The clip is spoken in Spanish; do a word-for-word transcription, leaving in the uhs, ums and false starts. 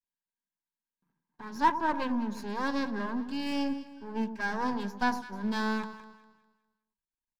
Pasa por el Museo de Bronx, ubicado en esta zona.